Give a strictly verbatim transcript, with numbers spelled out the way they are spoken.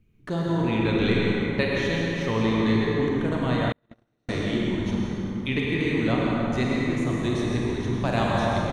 കാമോ റീഡറിലെ ടെക്ഷൻ ഷോലയുടെ ഉത്കടമായ ശൈലിയെക്കുറിച്ചും ഇടയ്ക്കിടെയുള്ള ജനകീയ സന്ദേശത്തെക്കുറിച്ചും പരാമർശിക്കുന്നു.